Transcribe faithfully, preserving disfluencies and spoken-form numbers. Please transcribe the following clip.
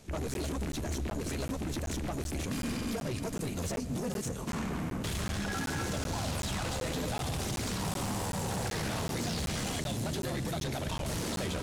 Power Station pubblicità su Power Station, la tua pubblicità su Power Station. Chiama il quattro tre nove sei due nove zero. Legendary Production Company. Power Station.